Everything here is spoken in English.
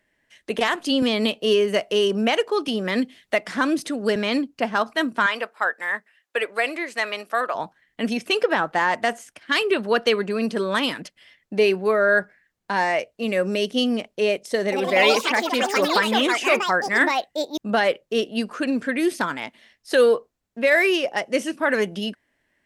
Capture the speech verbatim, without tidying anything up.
The gap demon is a medical demon that comes to women to help them find a partner, but it renders them infertile. And if you think about that, that's kind of what they were doing to the land. They were, uh, you know, making it so that it was very attractive to a financial partner, but it, but it you couldn't produce on it. So very, uh, this is part of a de-